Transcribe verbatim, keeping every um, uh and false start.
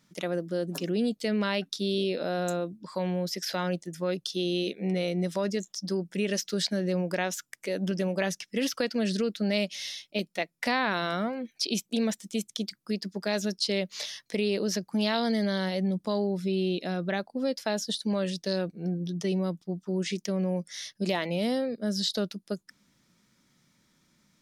трябва да бъдат героините майки, а, хомосексуалните двойки не, не водят до прирастуш на демографска, до демографски приръст, което между другото не е така. Има статистики, които показват, че при узаконяване на еднополови а, бракове това също може да, да има положително влияние, защото пък